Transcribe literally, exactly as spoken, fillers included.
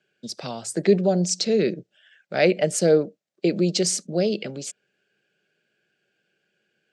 pass, the good ones too, right? And so it, we just wait and we